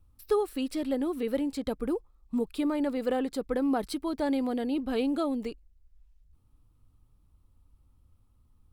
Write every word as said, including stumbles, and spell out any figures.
వస్తువు ఫీచర్లను వివరించేటప్పుడు ముఖ్యమైన వివరాలు చెప్పడం మర్చిపోతానేమోనని భయంగా ఉంది.